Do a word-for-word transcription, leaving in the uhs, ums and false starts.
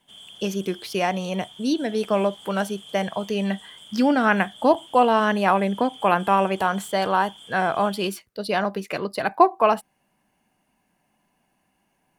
esityksiä, niin viime viikonloppuna sitten otin junan Kokkolaan ja olin Kokkolan talvitansseilla. Olen siis tosiaan opiskellut siellä Kokkolassa.